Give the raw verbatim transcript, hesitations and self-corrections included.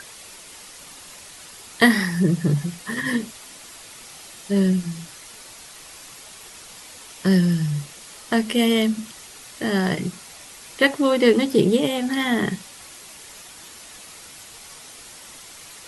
Ừ. Ừ. Ok em. Rồi, rất vui được nói chuyện với em ha.